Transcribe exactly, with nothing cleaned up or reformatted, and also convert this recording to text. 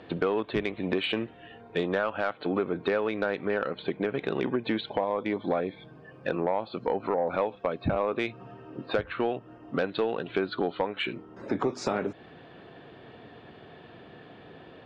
debilitating condition, they now have to live a daily nightmare of significantly reduced quality of life and loss of overall health, vitality, and sexual, mental, and physical function. The good side of